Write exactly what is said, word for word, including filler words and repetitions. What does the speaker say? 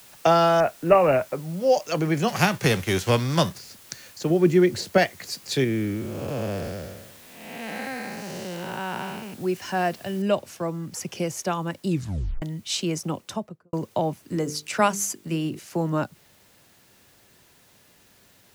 Uh, Laura, what... I mean, we've not had P M Qs for a month. So what would you expect to... We've heard a lot from Sir Keir Starmer, even when she is not topical, of Liz Truss, the former